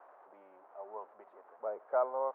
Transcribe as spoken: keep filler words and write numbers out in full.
di uh, World Beach itu. Baik, kalau